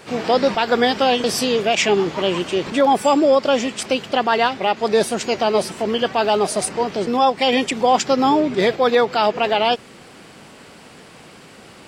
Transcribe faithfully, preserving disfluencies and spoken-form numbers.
Com todo o pagamento a gente se vexame pra gente. De uma forma ou outra a gente tem que trabalhar para poder sustentar nossa família, pagar nossas contas. Não é o que a gente gosta não, de recolher o carro pra garagem.